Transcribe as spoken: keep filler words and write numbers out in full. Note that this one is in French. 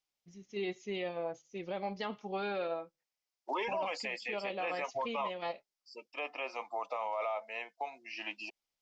C'est c'est c'est, euh, c'est vraiment bien pour eux, euh, Oui, pour non, mais leur c'est c'est- culture et c'est leur très esprit, important. mais ouais. C'est très, très important, voilà. Mais comme je le disais,